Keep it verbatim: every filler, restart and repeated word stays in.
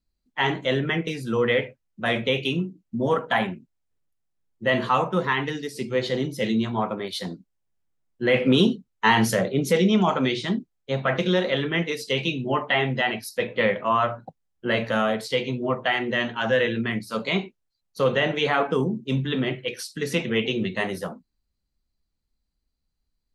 an element is loaded by taking more time. Then how to handle this situation in Selenium automation? Let me answer. In Selenium automation, a particular element is taking more time than expected, or like uh, it's taking more time than other elements, okay? So then we have to implement explicit waiting mechanism.